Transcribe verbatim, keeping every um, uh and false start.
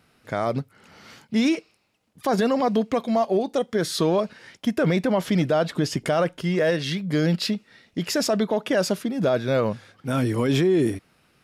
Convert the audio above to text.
E fazendo uma dupla com uma outra pessoa que também tem uma afinidade com esse cara que é gigante e que você sabe qual que é essa afinidade, né? Não, e hoje